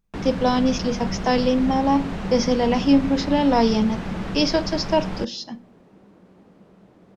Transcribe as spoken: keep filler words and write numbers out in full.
plaanis lisaks Tallinnale ja selle lähiümbrusele laieneda eesotsas Tartusse.